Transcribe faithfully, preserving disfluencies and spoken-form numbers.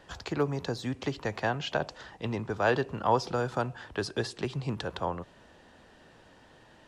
acht Kilometer südlich der Kernstadt in den bewaldeten Ausläufern des östlichen Hintertaunus.